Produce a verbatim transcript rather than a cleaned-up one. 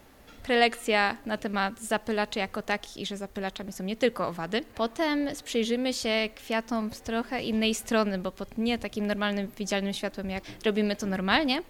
prelekcja na temat zapylaczy jako takich i że zapylaczami są nie tylko owady. Potem przyjrzymy się kwiatom z trochę innej strony, bo pod nie takim normalnym, widzialnym światłem, jak robimy to normalnie.